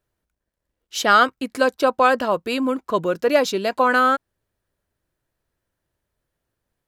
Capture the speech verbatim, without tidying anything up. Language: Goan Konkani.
श्याम इतलो चपळ धांवपी म्हूण खबर तरी आशिल्लें कोणाक?